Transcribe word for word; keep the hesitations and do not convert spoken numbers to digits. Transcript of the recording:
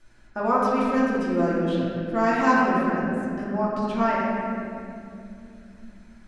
I want to be friends with you, Alyosha, for I have no friends, and want to try it.